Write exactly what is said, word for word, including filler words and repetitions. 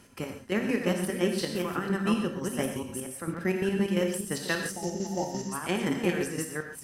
Okay, they're your destination for unbeatable savings, from premium gifts to show and irresistible